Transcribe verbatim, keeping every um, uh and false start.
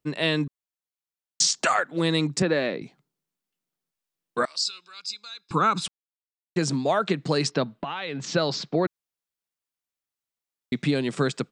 and start winning today. We're also brought to you by Props, his marketplace to buy and sell sports. On your first